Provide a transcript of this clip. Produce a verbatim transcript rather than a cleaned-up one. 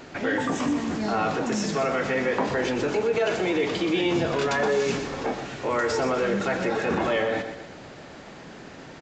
Uh, but this is one of our favorite versions. I think we got it from either Kevin O'Reilly or some other eclectic fiddle player.